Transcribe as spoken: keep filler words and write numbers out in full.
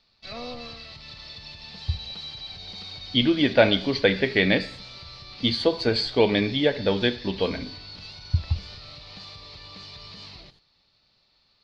Irudietan ikus daitekeenez, izotzezko mendiak daude Plutonen.